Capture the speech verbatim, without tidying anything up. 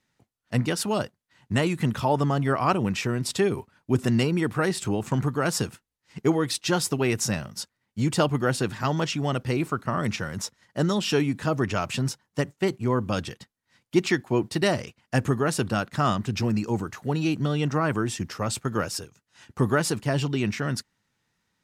And guess what? Now you can call them on your auto insurance too with the Name Your Price tool from Progressive. It works just the way it sounds. You tell Progressive how much you want to pay for car insurance, and they'll show you coverage options that fit your budget. Get your quote today at Progressive dot com to join the over twenty-eight million drivers who trust Progressive. Progressive Casualty Insurance.